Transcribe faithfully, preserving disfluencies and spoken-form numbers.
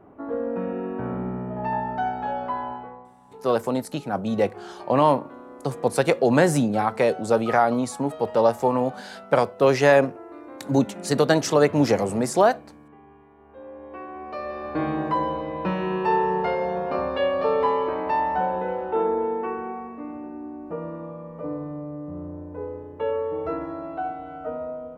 Telefonických nabídek. Ono to v podstatě omezí nějaké uzavírání smluv po telefonu, protože buď si to ten člověk může rozmyslet,